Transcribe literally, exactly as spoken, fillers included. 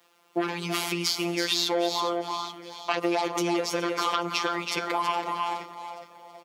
Or are you feasting your soul on by the ideas that are contrary to God?